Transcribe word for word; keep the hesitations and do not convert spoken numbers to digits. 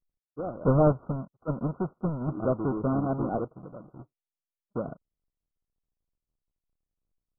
Yeah, yeah. They have some, some interesting new stuff they're trying. I mean, I, yeah.